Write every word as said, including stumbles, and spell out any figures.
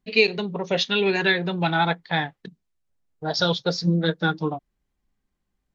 कि एकदम प्रोफेशनल वगैरह एकदम बना रखा है, वैसा उसका सीन रहता है थोड़ा।